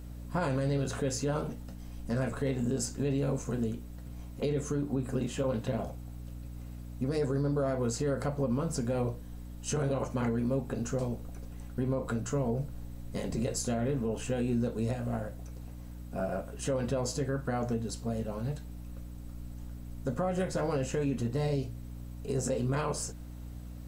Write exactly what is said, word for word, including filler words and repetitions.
Hi, my name is Chris Young, and I've created this video for the Adafruit Weekly Show and Tell. You may remember I was here a couple of months ago showing off my remote control. Remote control, and to get started, we'll show you that we have our uh, Show and Tell sticker proudly displayed on it. The projects I want to show you today is a mouse